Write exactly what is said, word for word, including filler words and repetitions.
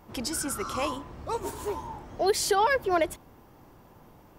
You could just use the key. Oh, sure, if you want to.